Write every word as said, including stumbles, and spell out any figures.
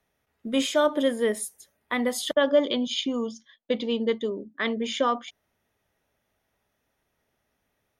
Bishop resists, and a struggle ensues between the two, and Bishop shoots.